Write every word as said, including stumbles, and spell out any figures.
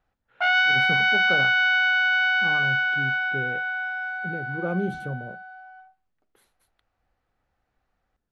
でそこからあの聞いて、ね、グラミー賞も